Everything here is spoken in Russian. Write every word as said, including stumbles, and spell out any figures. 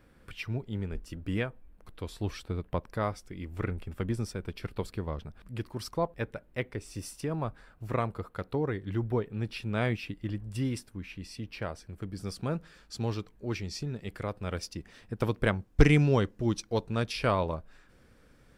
Почему именно тебе, кто слушает этот подкаст, и в рынке инфобизнеса это чертовски важно? GitKurs Club — это экосистема, в рамках которой любой начинающий или действующий сейчас инфобизнесмен сможет очень сильно и кратно расти. Это вот прям прямой путь от начала